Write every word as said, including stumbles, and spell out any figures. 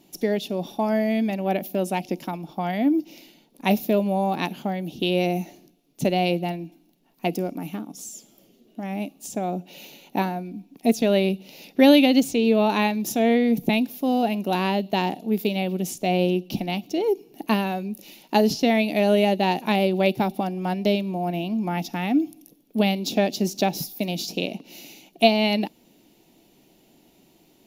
spiritual home and what it feels like to come home, I feel more at home here today than I do at my house, right? So um, it's really, really good to see you all. I'm so thankful and glad that we've been able to stay connected. Um, I was sharing earlier that I wake up on Monday morning, my time, when church has just finished here. And